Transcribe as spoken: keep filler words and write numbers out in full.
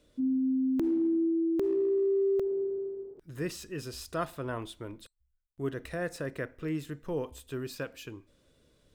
This is a staff announcement. Would a caretaker please report to reception?